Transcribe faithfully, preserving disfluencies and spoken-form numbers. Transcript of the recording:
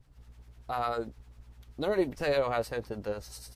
Uh, Nerdy Potato has hinted this